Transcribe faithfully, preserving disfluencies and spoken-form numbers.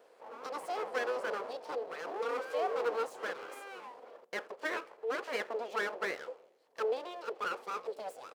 On a set of riddles on a weekend run, there are four minimalist riddles. At the top, what happened to Jean Brown? A meeting of Baffa enthusiasts.